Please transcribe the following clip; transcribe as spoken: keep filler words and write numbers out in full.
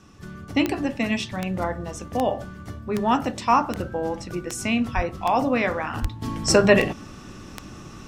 Think of the finished rain garden as a bowl. We want the top of the bowl to be the same height all the way around so that it